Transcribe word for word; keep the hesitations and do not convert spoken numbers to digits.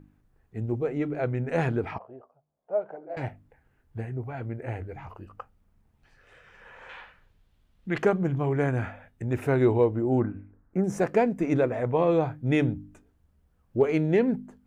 انه بقى يبقى من اهل الحقيقة، ترك الاهل لانه بقى من اهل الحقيقة. نكمل مولانا النفاري وهو بيقول: ان سكنت الى العبارة نمت، وان نمت